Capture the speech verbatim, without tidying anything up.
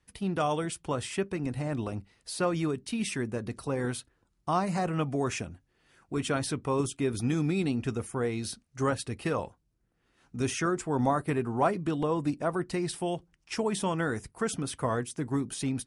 fifteen dollars plus shipping and handling, sell you a t-shirt that declares, "I had an abortion," which I suppose gives new meaning to the phrase, "dress to kill." The shirts were marketed right below the ever-tasteful Choice on Earth Christmas cards the group seems